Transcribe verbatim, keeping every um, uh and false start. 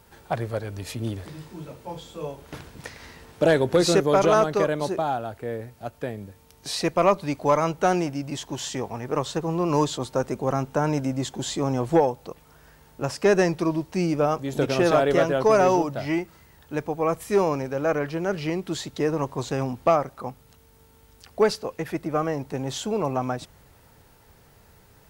arrivare a definire. Scusa, posso... Prego, poi coinvolgiamo parlato, anche Remo si, Pala che attende. Si è parlato di quaranta anni di discussioni, però secondo noi sono stati quaranta anni di discussioni a vuoto. La scheda introduttiva Visto diceva che, che ancora oggi le popolazioni dell'area del Gennargentu si chiedono cos'è un parco. Questo effettivamente nessuno l'ha mai spiegato.